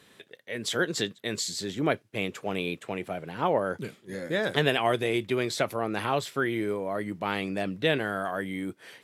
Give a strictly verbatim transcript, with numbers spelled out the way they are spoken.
in certain instances, you might be paying twenty, twenty-five an hour. Yeah. yeah. yeah. And then are they doing stuff around the house for you? Are you buying them dinner? Are you,